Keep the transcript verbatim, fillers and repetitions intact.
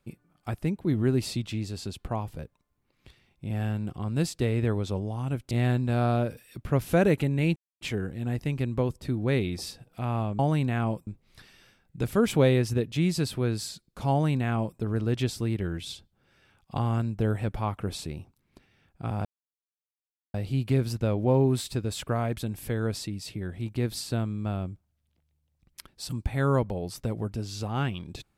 I think we really see Jesus as prophet. And on this day, there was a lot of, and uh, prophetic in nature, and I think in both two ways. Um, calling out, the first way is that Jesus was calling out the religious leaders on their hypocrisy. Uh, he gives the woes to the scribes and Pharisees here. He gives some um, some parables that were designed